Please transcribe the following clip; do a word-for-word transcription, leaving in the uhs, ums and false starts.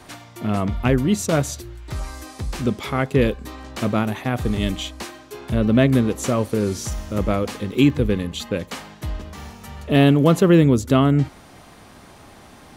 Um, I recessed the pocket about a half an inch. Uh, the magnet itself is about an eighth of an inch thick. And once everything was done,